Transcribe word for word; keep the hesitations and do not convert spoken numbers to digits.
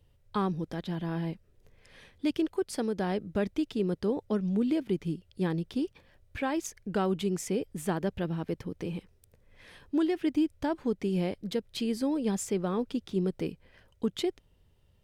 आम होता जा रहा है। लेकिन कुछ समुदाय बढ़ती कीमतों और मूल्य वृद्धि यानी कि प्राइस गाउजिंग से ज़्यादा प्रभावित होते हैं। मूल्य वृद्धि तब होती है जब चीज़ों या सेवाओं की कीमतें उचित